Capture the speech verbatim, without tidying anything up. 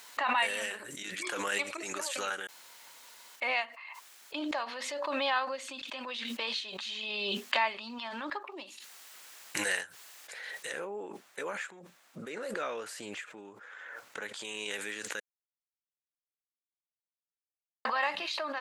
Tamarindo. É, e o de tamarindo que tem gosto de laranja. É. Então, você comer algo assim que tem gosto de peixe, de galinha, eu nunca comi. Né. Eu, eu acho bem legal, assim, tipo, pra quem é vegetariano. Agora a questão da